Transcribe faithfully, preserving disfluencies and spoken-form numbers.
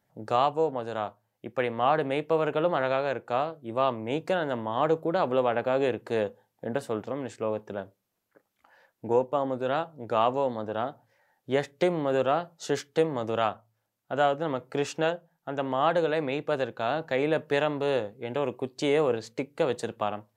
காவோ மதுரா. இப்படி மாடு மேய்ப்பவர்களும் அழகாக இருக்கா, இவா மேய்க்கிற அந்த மாடு கூட அவ்வளவு அழகாக இருக்கு என்று சொல்கிறோம் இந்த ஸ்லோகத்தில். கோபா மதுரா, காவோ மதுரா, யஷ்டிம் மதுரா, சிஷ்டிம் மதுரா. அதாவது நம்ம கிருஷ்ணர் அந்த மாடுகளை மேய்ப்பதற்காக கையில் பிரம்பு என்ற ஒரு குச்சியை ஒரு ஸ்டிக்கை வச்சிருப்பாராம்.